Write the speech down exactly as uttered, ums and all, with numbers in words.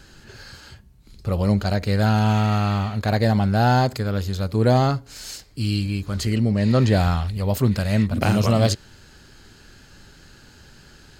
Però bueno, encara queda, encara queda mandat, queda legislatura, i quan sigui el moment doncs ja, ja ho afrontarem, perquè va, no és una vegada...